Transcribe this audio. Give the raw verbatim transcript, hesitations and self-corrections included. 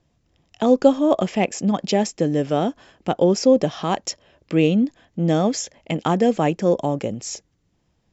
alcohol affects not just the liver but also the heart brain nerves and other vital organs